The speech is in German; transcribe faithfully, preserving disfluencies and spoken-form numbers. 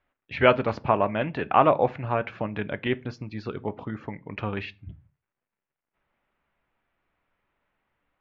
Ich werde das Parlament in aller Offenheit von den Ergebnissen dieser Überprüfung unterrichten.